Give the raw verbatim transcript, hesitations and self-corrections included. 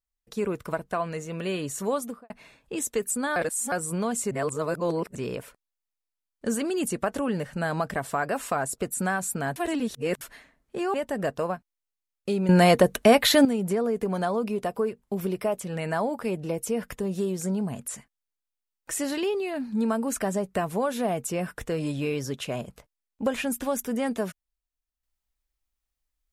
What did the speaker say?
блокирует квартал на земле и с воздуха, и спецназ разносит элзовых Замените патрульных на макрофагов, а спецназ на тварелихев, и это готово. Именно этот экшен и делает иммунологию такой увлекательной наукой для тех, кто ею занимается. К сожалению, не могу сказать того же о тех, кто ее изучает. Большинство студентов